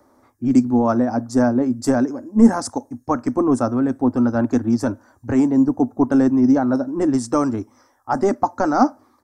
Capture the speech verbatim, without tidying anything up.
ఈడికి పోవాలి, అది చేయాలి, ఇది చేయాలి, ఇవన్నీ రాసుకో. ఇప్పటికిప్పుడు నువ్వు చదవలేకపోతున్న దానికి రీజన్, బ్రెయిన్ ఎందుకు ఒప్పుకుంటలేదు ఇది అన్నదాన్ని లిస్ట్ డౌన్ చేయి. అదే పక్కన